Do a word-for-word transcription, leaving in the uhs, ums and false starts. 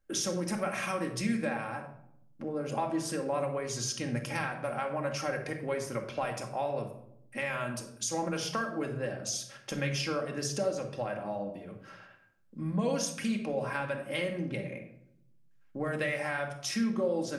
So when we talk about how to do that, well, there's obviously a lot of ways to skin the cat, but I want to try to pick ways that apply to all of them. And so I'm going to start with this to make sure this does apply to all of you. Most people have an end game where they have two goals in